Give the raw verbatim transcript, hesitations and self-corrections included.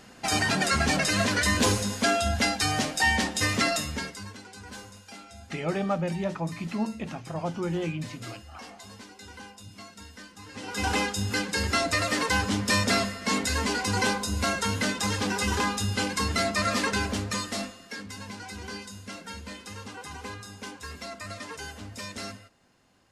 Teorema berriak aurkitu eta frogatu ere egin zituen.